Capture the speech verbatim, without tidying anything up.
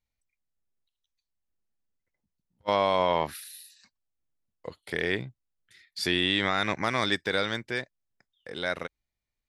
Oh, ok. Sí, mano, mano, literalmente la